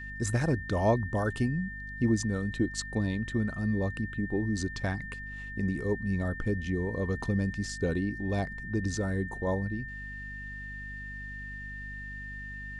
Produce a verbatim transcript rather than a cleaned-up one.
"Is that a dog barking?" he was known to exclaim to an unlucky pupil whose attack in the opening arpeggio of a Clementi study lacked the desired quality.